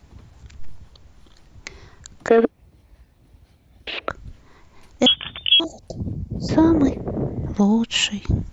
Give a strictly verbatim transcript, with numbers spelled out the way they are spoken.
самый лучший